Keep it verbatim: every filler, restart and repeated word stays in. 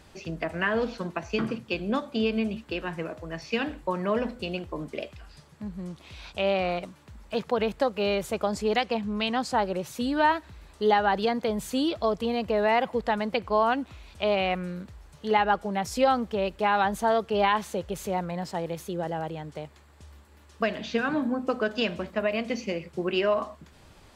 internados son pacientes que no tienen esquemas de vacunación o no los tienen completos. Uh-huh. eh, ¿Es por esto que se considera que es menos agresiva la variante en sí o tiene que ver justamente con eh, la vacunación que, que ha avanzado que hace que sea menos agresiva la variante? Bueno, llevamos muy poco tiempo. Esta variante se descubrió